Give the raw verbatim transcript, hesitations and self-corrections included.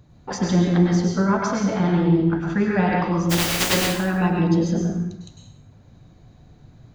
Oxygen and the superoxide anion are free radicals with paramagnetism.